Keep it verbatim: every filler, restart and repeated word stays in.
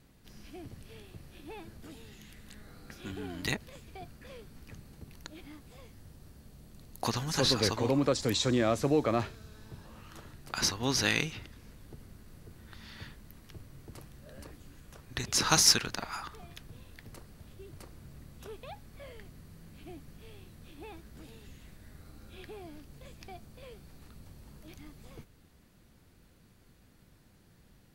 で子供たちと遊ぼう。外で子供たちと一緒に遊ぼうかな。遊ぼうぜ。レッツハッスルだ。